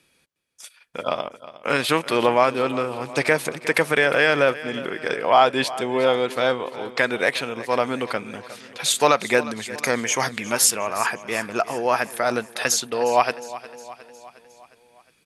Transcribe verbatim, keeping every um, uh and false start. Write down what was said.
آه، شفته لما قعد يقول له "هو انت كافر، انت كافر يا يا ابن ال-" وقعد يشتم ويعمل فاهم، وكان الرياكشن اللي طالع منه كان تحسه طالع بجد، مش بيتكلم، مش واحد بيمثل ولا واحد بيعمل، لا هو واحد فعلا تحس ان هو واحد